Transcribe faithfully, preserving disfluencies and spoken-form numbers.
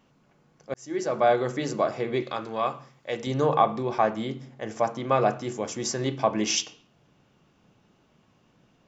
a series of biographies about Hedwig Anuar Eddino Abdul Hadi and Fatimah Lateef was recently published